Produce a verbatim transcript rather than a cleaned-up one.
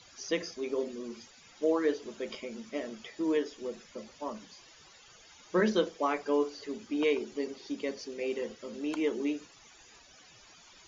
six legal moves, four is with the king, and two is with the pawns. First, if black goes to b eight, then he gets mated immediately.